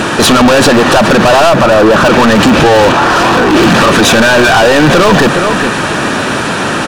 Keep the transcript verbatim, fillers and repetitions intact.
Es una ambulancia que está preparada para viajar con un equipo profesional adentro. Que